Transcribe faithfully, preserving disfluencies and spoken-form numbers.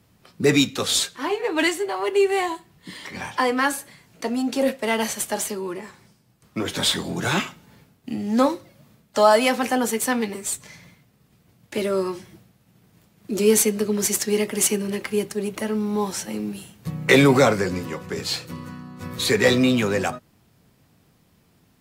bebitos. Ay, me parece una buena idea. Claro. Además, también quiero esperar hasta estar segura. ¿No estás segura? No, todavía faltan los exámenes. Pero yo ya siento como si estuviera creciendo una criaturita hermosa en mí. En lugar del niño pez, será el niño de la...